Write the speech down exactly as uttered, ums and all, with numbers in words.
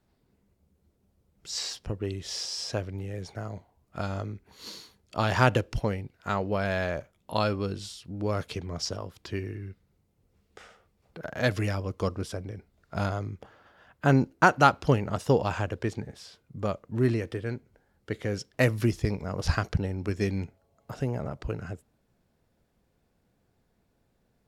probably seven years now. Um, I had a point at where I was working myself to every hour God was sending. Um, and at that point, I thought I had a business, but really I didn't, because everything that was happening within, I think at that point I had